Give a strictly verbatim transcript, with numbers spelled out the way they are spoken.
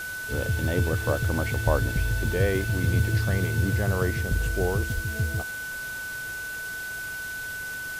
the enabler for our commercial partners. Today, we need to train a new generation of explorers